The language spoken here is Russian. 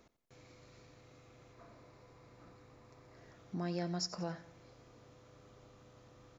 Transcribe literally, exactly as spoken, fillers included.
моя москва